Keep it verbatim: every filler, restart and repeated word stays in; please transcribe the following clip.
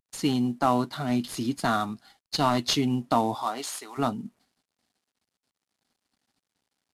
線到太子站，再轉渡海小輪。